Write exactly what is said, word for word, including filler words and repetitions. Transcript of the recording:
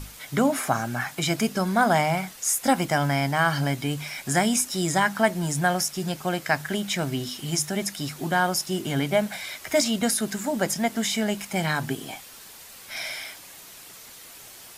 Doufám, že tyto malé, stravitelné náhledy zajistí základní znalosti několika klíčových historických událostí i lidem, kteří dosud vůbec netušili, která by je.